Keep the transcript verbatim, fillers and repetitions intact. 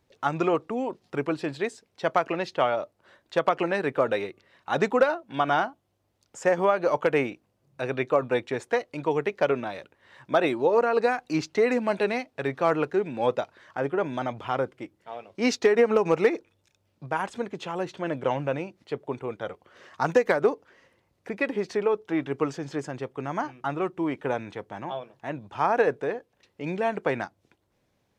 అందులో two triple centuries చెపాక్లోనే స్టా చెపాక్లోనే record అయ్యాయి. అది కూడా మన సెహ్వాగ్ ఒకటి రికార్డ్ బ్రేక్ చేస్తే ఇంకొకటి కరుణ్ నాయర్. మరి ఓవరాల్గా ఈ స్టేడియం అంటేనే రికార్డులకు మోత, అది కూడా మన భారత్కి. ఈ స్టేడియంలో మురళి బ్యాట్స్మెన్కి చాలా ఇష్టమైన గ్రౌండ్ అని చెప్పుకుంటూ ఉంటారు. అంతేకాదు క్రికెట్ హిస్టరీలో త్రీ ట్రిపుల్ సెంచరీస్ అని చెప్పుకున్నామా, అందులో టూ ఇక్కడ అని చెప్పాను. అండ్ భారత్ ఇంగ్లాండ్ పైన